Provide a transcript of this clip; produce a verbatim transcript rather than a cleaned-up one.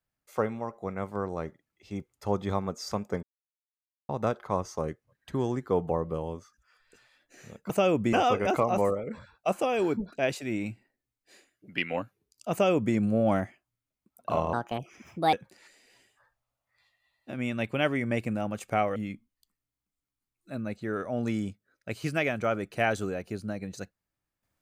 framework whenever like he told you how much something. Oh, that costs like two Alico barbells. Like, I thought it would be no, like a I, combo, I, right? I thought it would actually be more. I thought it would be more. Oh, uh, okay, but I mean, like whenever you're making that much power, you and like you're only like he's not gonna drive it casually. Like he's not gonna just like